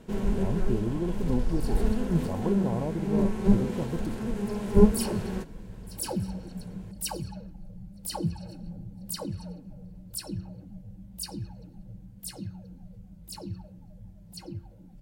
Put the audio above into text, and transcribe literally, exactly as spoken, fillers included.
ഞാൻ തെരുവുകളൊക്കെ നോക്കിയപ്പോൾ നമ്മൾ കാണാതിരുന്ന കണ്ടെത്തി.